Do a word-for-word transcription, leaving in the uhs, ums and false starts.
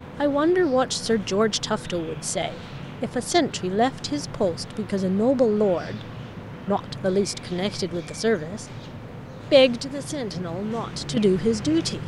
I wonder what Sir George Tufto would say if a sentry left his post because a noble lord, not the least connected with the service, begged the sentinel not to do his duty.